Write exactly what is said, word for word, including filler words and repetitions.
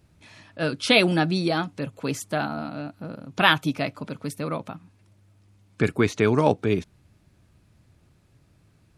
Uh, c'è una via per questa uh, pratica, ecco, per questa Europa? Per queste Europe